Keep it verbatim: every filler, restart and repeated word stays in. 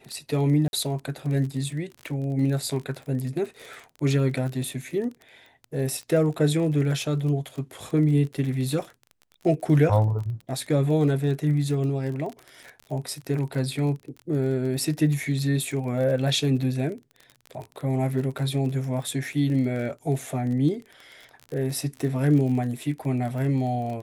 c'était en mille neuf cent quatre-vingt-dix-huit ou mille neuf cent quatre-vingt-dix-neuf où j'ai regardé ce film. Euh, C'était à l'occasion de l'achat de notre premier téléviseur en Ah couleur, ouais. parce qu'avant on avait un téléviseur noir et blanc. Donc c'était l'occasion, euh, c'était diffusé sur euh, la chaîne deux M. Donc on avait l'occasion de voir ce film euh, en famille. Euh, C'était vraiment magnifique. On a vraiment